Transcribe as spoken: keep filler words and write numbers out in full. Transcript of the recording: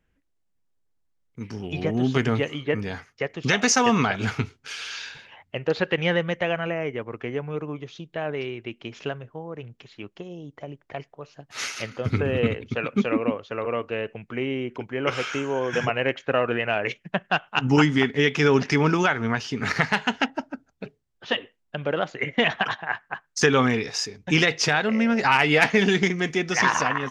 Y ya, tú, Uh, y pero ya, y ya, ya. ya tú Ya sabes, ya empezamos tú mal. sabes. Entonces tenía de meta ganarle a ella, porque ella es muy orgullosita de, de que es la mejor en qué sé yo qué y tal y tal cosa. Entonces se, lo- se logró, se logró que cumplí, cumplí el objetivo de manera extraordinaria. Muy bien. Ella quedó último lugar, me imagino. Sí, en verdad sí. Se lo merece. Y la echaron, me imagino. Eh, Ah, ya, metiendo cizaña.